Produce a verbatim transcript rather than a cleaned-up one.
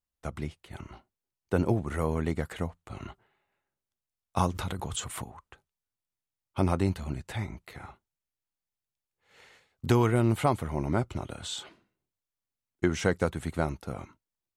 trötta blicken, den orörliga kroppen. Allt hade gått så fort. Han hade inte hunnit tänka. Dörren framför honom öppnades. Ursäkta att du fick vänta.